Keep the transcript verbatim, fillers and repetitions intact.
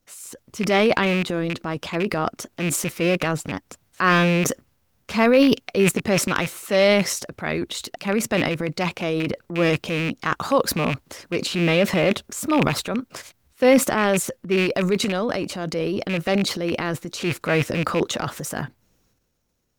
Today I am joined by Kerry Gott and Sophia Gasnet. And Kerry is the person that I first approached. Kerry spent over a decade working at Hawksmoor, which you may have heard, small restaurant. First as the original H R D and eventually as the Chief Growth and Culture Officer.